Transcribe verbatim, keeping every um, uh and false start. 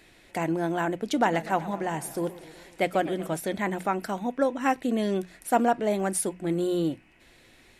การเมืองลาวในปัจจุบันและข่าวฮอบล่าสุดแต่ก่อนอื่นขอเชิญท่านรับฟังข่าวฮอบโลกภาคที่หนึ่งสำหรับแรงวันศุกร์มื้อนี้